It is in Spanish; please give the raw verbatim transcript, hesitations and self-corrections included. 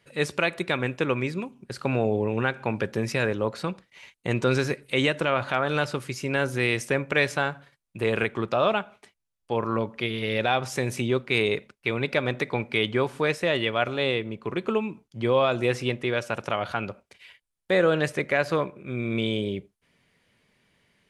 Es prácticamente lo mismo, es como una competencia del Oxxo. Entonces, ella trabajaba en las oficinas de esta empresa de reclutadora, por lo que era sencillo que, que únicamente con que yo fuese a llevarle mi currículum, yo al día siguiente iba a estar trabajando. Pero en este caso, mi